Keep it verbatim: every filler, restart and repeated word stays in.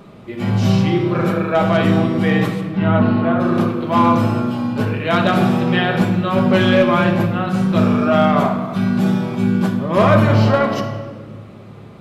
И мечи пропоют песню о жертвах, рядом смерть, но плевать на страх. Обижавший